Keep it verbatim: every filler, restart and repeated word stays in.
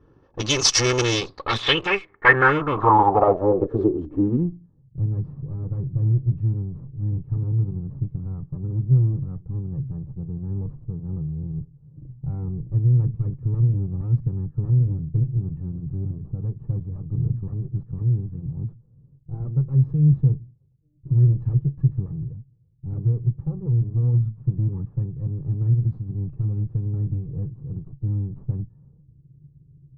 Against Germany, I think they, they may have got a little bit overall because it was June. And they, uh, they, they let the Germans really come on with them in the second half. I mean, it was nil at half time in that game, so they lost three nil in the end. Um, and then they played Colombia in the last game, and Colombia had beaten the Germans earlier, so that shows you how good the Colombian, the Colombian team was. Uh, but they seemed to really take it to Colombia. Uh, the, the problem was for them, I think, and, and maybe this is a mentality thing, maybe it's an experience thing.